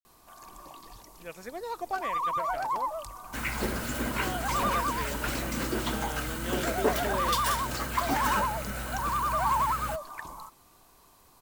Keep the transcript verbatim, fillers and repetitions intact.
Sta seguendo la Coppa America per caso? No, non ne ho